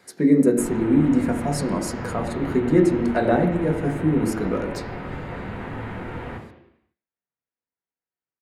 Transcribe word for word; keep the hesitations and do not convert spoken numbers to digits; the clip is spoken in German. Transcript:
Zu Beginn setzte Louis die Verfassung außer Kraft und regierte mit alleiniger Verfügungsgewalt.